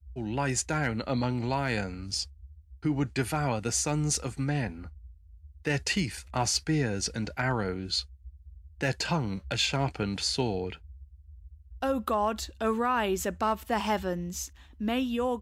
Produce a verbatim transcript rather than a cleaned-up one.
lies down among lions, who would devour the sons of men. Their teeth are spears and arrows, their tongue a sharpened sword. O God, arise above the heavens. May your